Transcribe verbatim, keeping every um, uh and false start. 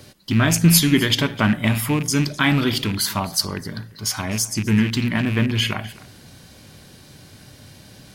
Die meisten Züge der Stadtbahn Erfurt sind Einrichtungsfahrzeuge, das heißt, sie benötigen eine Wendeschleife.